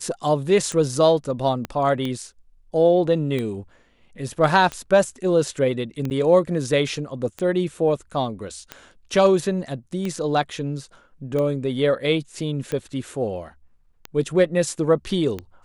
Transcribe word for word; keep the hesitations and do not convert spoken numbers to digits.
of this result upon parties, old and new, is perhaps best illustrated in the organization of the thirty-fourth Congress, chosen at these elections during the year eighteen fifty-four, which witnessed the repeal